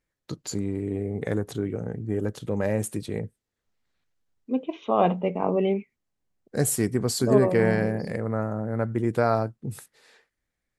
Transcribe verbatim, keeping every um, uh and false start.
tutti gli elettro- gli elettrodomestici. Ma che forte, cavoli. Eh sì, ti posso dire che Boh. è una- è un'abilità